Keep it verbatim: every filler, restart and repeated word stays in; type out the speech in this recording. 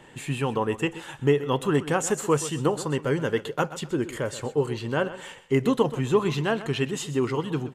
diffusion dans l'été, mais dans tous les cas, cette fois-ci, non, c'en est pas une, avec un petit peu de création originale, et d'autant plus originale que j'ai décidé aujourd'hui de vous